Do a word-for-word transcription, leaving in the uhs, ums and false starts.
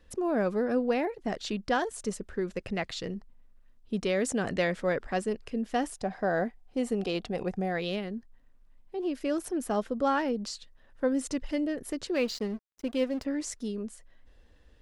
moreover aware that she does disapprove the connection. He dares not therefore at present confess to her his engagement with Marianne, and he feels himself obliged, from his dependent situation, to give into her schemes.